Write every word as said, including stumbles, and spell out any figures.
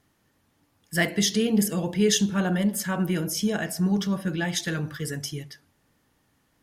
Seit Bestehen des Europäischen Parlaments haben wir uns hier als Motor für Gleichstellung präsentiert.